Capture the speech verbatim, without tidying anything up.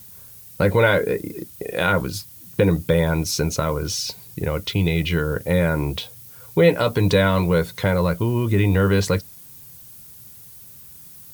Like when I, I was been in bands since I was, you know, a teenager, and went up and down with kind of like, ooh, getting nervous. Like